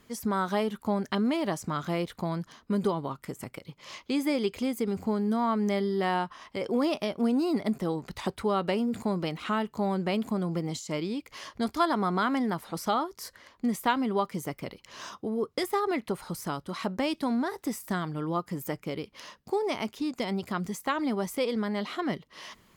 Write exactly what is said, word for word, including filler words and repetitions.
مع غيركم أم مارس مع غيركم من ضعف الذكري. لذلك لازم يكون نوع من ال وينين أنتوا بتحطوها بينكم بين حالكم بينكم وبين الشريك. طالما ما عملنا فحوصات نستعمل واقي ذكري. وإذا عملتوا فحوصات وحبيتوا ما تستعملوا الواقي الذكري كوني أكيد أنك عم تستعملي وسائل منع الحمل.